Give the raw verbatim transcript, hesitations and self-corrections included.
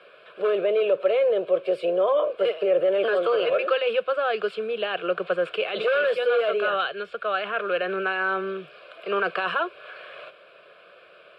vuelven y lo prenden, porque si no, pues eh, pierden el no control. En mi colegio pasaba algo similar, lo que pasa es que al inicio no nos tocaba, nos tocaba dejarlo, era en una, en una caja.